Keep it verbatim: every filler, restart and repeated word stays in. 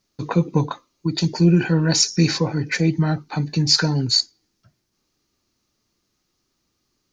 a cookbook, which included her recipe for her trademark pumpkin scones.